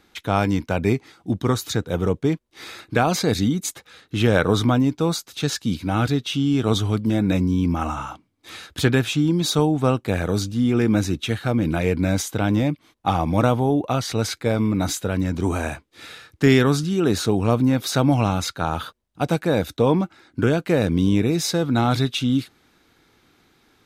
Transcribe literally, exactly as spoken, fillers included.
Čkáni tady, uprostřed Evropy, dá se říct, že rozmanitost českých nářečí rozhodně není malá. Především jsou velké rozdíly mezi Čechami na jedné straně a Moravou a Slezskem na straně druhé. Ty rozdíly jsou hlavně v samohláskách a také v tom, do jaké míry se v nářečích